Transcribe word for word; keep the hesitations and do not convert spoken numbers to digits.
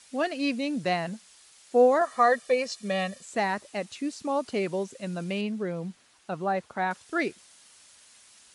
One evening, then, four hard-faced men sat at two small tables in the main room of Lifecraft three.